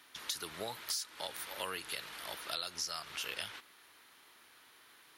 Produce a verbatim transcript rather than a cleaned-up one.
to the works of Origen of Alexandria.